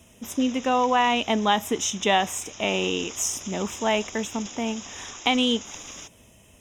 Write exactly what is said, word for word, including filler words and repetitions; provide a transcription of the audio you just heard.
need to go away, unless it's just a snowflake or something. Any